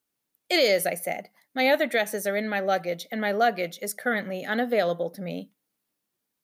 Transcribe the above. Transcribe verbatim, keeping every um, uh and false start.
It is, I said. My other dresses are in my luggage, and my luggage is currently unavailable to me.